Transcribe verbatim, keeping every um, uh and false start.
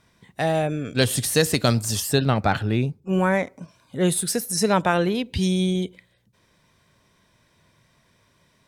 Euh, le succès, c'est comme difficile d'en parler. Ouais. Le succès, c'est difficile d'en parler. Puis